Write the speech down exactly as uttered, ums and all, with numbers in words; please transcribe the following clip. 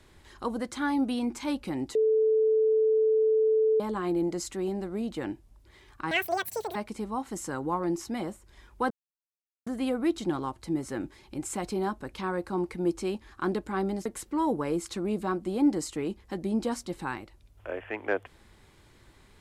over the time being taken to the airline industry in the region. I asked the ex-chief executive officer, Warren Smith, whether the original optimism in setting up a CARICOM committee under Prime Minister to explore ways to revamp the industry had been justified. I think that